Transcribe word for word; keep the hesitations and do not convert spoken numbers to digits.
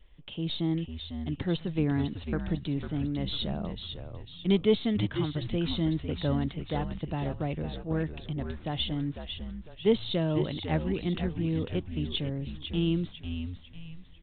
and perseverance for producing this show. In addition to conversations that go into depth about a writer's work and obsessions, this show and every interview it features aims